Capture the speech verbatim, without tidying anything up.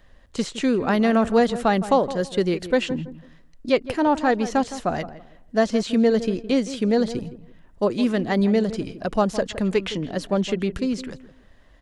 'Tis true, I know not where to find fault as to the expression, yet cannot I be satisfied that his humility is humility, or even an humility upon such conviction as one should be pleased with.